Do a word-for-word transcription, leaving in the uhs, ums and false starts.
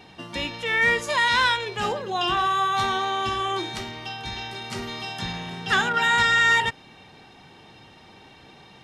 Pictures on the wall. I'll write